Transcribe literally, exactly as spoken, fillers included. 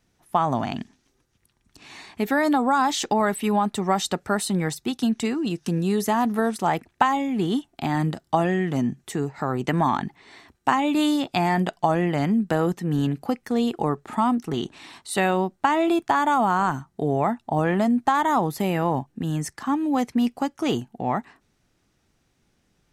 following. If you're in a rush or if you want to rush the person you're speaking to, you can use adverbs like 빨리 and 얼른 to hurry them on. 빨리 and 얼른 both mean quickly or promptly. So 빨리 따라와 or 얼른 따라오세요 means come with me quickly or